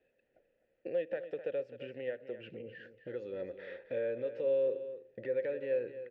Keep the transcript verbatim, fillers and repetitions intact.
No i tak to teraz brzmi, jak to brzmi. Rozumiem. No to generalnie